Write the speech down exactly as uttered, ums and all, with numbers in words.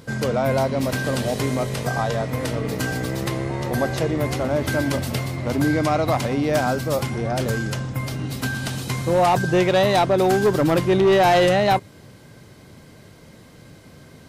इसको हिला हिला के मच्छर मुँह भी मत आ जाते हैं सब। वो मच्छर ही मच्छर है इस टाइम, गर्मी के मारे तो है ही है, हाल तो बेहाल है ही है। तो आप देख रहे हैं यहाँ पे लोगों को भ्रमण के लिए आए हैं।